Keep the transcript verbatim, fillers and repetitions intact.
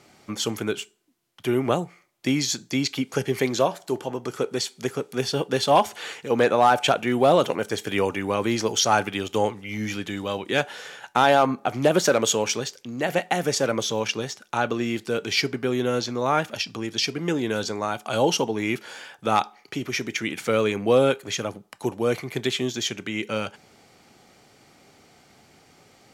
something that's doing well. These these keep clipping things off. They'll probably clip this they clip this this off. It'll make the live chat do well. I don't know if this video will do well. These little side videos don't usually do well. But yeah, I am. I've never said I'm a socialist. Never ever said I'm a socialist. I believe that there should be billionaires in life. I should believe there should be millionaires in life. I also believe that people should be treated fairly in work. They should have good working conditions. There should be a